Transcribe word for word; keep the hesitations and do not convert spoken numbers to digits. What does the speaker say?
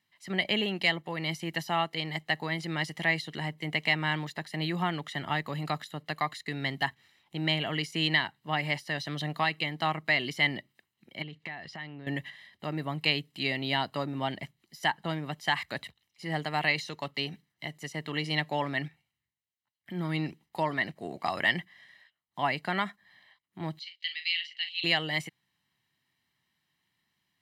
semmoinen elinkelpoinen siitä saatiin, että kun ensimmäiset reissut lähdettiin tekemään muistaakseni juhannuksen aikoihin kaksituhattakaksikymmentä, niin meillä oli siinä vaiheessa jo semmoisen kaiken tarpeellisen, eli sängyn, toimivan keittiön ja toimivan, et, sä, toimivat sähköt sisältävä reissukoti, että se, se tuli siinä kolmen, noin kolmen kuukauden aikana, mutta sitten me vielä sitä hiljalleen